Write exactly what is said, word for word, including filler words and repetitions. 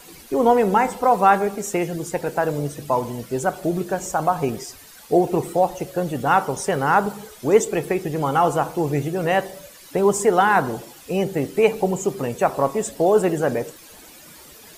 E o nome mais provável é que seja do secretário municipal de Limpeza Pública, Sabá Reis. Outro forte candidato ao Senado, o ex-prefeito de Manaus, Arthur Virgílio Neto, tem oscilado entre ter como suplente a própria esposa, Elizabeth